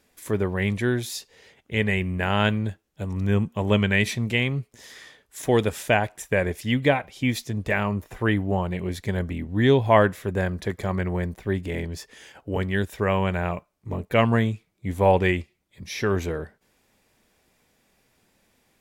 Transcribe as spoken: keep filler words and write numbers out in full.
for the Rangers in a non-elimination game for the fact that if you got Houston down three one, it was going to be real hard for them to come and win three games when you're throwing out Montgomery, Eovaldi, and Scherzer.